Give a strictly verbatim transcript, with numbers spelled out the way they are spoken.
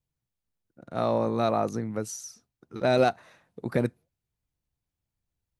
اه والله العظيم. بس لا لا. وكانت